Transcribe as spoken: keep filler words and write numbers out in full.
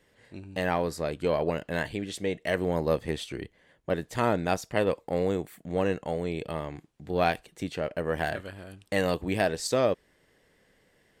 Mm-hmm. And I was like, yo, I want, and I, he just made everyone love history. By the time, that's probably the only one and only um black teacher I've ever had. Ever had. And like we had a sub.